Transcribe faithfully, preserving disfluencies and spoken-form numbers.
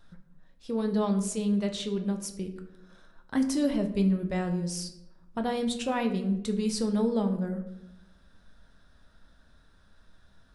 He went on, seeing that she would not speak. I too have been rebellious, but I am striving to be so no longer.